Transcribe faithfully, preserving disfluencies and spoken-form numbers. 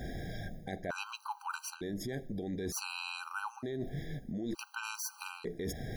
académico por excelencia, donde se reúnen múltiples eh,